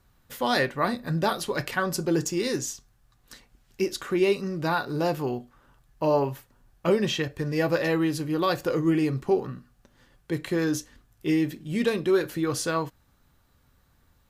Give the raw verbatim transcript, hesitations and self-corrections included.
fired, right? And that's what accountability is. It's creating that level of ownership in the other areas of your life that are really important. Because if you don't do it for yourself,